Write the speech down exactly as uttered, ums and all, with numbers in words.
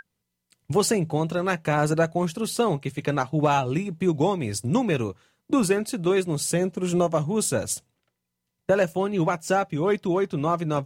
você encontra na Casa da Construção, que fica na rua Alípio Gomes, número duzentos e dois, no centro de Nova Russas. Telefone WhatsApp oito oito nove nove